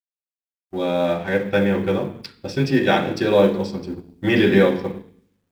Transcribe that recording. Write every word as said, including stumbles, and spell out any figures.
وحاجات تانية وكده. بس أنتِ يعني أنتِ إيه رأيِك أصلًا أنتِ بتميلي لإيه أكتر؟